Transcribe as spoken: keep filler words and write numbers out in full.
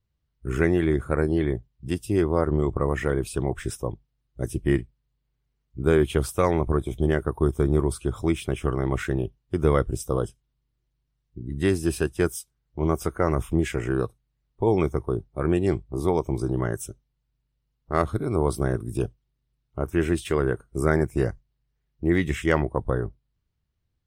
Женили и хоронили, детей в армию провожали всем обществом. А теперь... Давеча встал напротив меня какой-то нерусский хлыщ на черной машине и давай приставать. Где здесь отец? У Нацаканов Миша живет. Полный такой, армянин, золотом занимается. А хрен его знает где. Отвяжись, человек, занят я. Не видишь, яму копаю.